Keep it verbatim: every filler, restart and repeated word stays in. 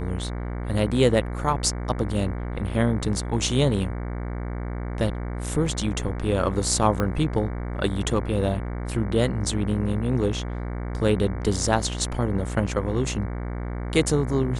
an idea that crops up again in Harrington's Oceania. That first utopia of the sovereign people, a utopia that, through Danton's reading in English, played a disastrous part in the French Revolution, gets a little